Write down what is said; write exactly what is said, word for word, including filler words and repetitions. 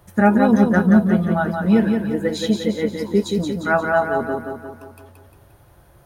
Страна уже давно принимает меры для защиты и обеспечения права на воду.